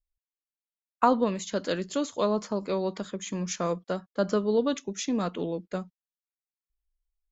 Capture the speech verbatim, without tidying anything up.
ალბომის ჩაწერის დროს ყველა ცალკეულ ოთახებში მუშაობდა, დაძაბულობა ჯგუფში მატულობდა.